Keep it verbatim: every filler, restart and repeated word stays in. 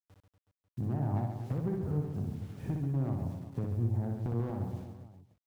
Now every person should know that he has the right